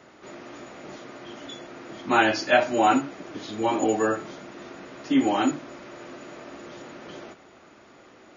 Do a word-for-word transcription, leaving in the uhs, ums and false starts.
minus F one, which is one over T one,